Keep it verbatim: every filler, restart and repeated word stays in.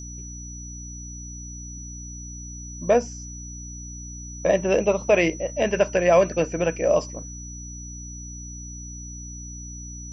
بس انت انت تختار ايه؟ انت تختار ايه او انت كنت في بالك ايه اصلا؟